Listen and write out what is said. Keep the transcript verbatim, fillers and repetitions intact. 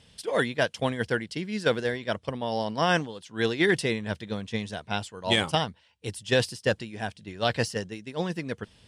store. You got twenty or thirty T Vs over there. You got to put them all online. Well, it's really irritating to have to go and change that password all yeah. the time. It's just a step that you have to do. Like I said, the, the only thing that